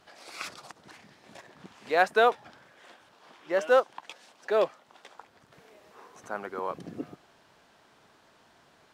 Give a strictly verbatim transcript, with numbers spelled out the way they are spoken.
Gassed up? Gassed yeah. up? Let's go. It's time to go up.